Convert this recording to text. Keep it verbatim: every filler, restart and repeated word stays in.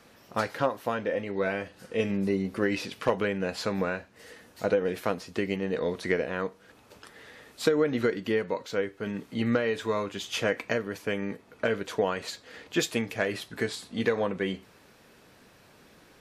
I can't find it anywhere in the grease. It's probably in there somewhere. I don't really fancy digging in it all to get it out. So when you've got your gearbox open, you may as well just check everything over twice, just in case, because you don't want to be